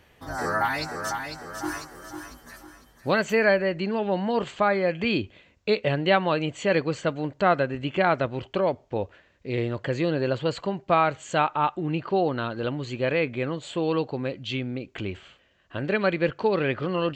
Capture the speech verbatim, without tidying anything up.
Right, right, right. Buonasera, ed è di nuovo Morfire D e andiamo a iniziare questa puntata dedicata purtroppo eh, in occasione della sua scomparsa a un'icona della musica reggae e non solo come Jimmy Cliff. Andremo a ripercorrere cronologicamente